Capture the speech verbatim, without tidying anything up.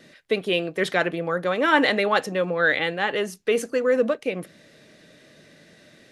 thinking there's got to be more going on, and they want to know more. And that is basically where the book came from.